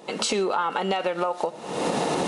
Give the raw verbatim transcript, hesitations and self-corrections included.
to um, another local